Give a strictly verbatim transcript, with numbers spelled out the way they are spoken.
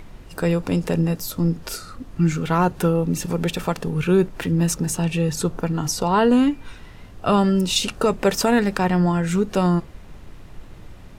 Că eu pe internet sunt înjurată, mi se vorbește foarte urât, primesc mesaje super nasoale um, și că persoanele care mă ajută